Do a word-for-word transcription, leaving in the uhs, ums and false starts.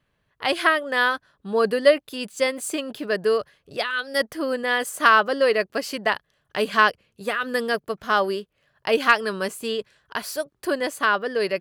ꯑꯩꯍꯥꯛꯅ modular kitchen ꯁꯤꯡꯈꯤꯕꯗꯨ ꯌꯥꯝꯅ ꯊꯨꯅ ꯁꯥꯕ ꯂꯣꯏꯔꯛꯄꯁꯤꯗ ꯑꯩꯍꯥꯛ ꯌꯥꯝꯅ ꯉꯛꯄ ꯐꯥꯎꯏ ꯫ ꯑꯩꯍꯥꯛꯅ ꯃꯁꯤ ꯑꯁꯨꯛ ꯊꯨꯅ ꯁꯥꯕ ꯂꯣꯏꯔꯛ